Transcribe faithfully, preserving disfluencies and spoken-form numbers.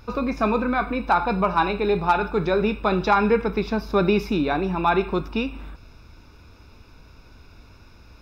दोस्तों कि समुद्र में अपनी ताकत बढ़ाने के लिए भारत को जल्द ही पंचानवे प्रतिशत स्वदेशी यानी हमारी खुद की